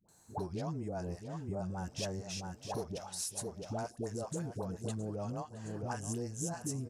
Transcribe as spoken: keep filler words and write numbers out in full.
کجا میبره و منشأش کجاست. و اضافه میکنه که مولانا از لذت این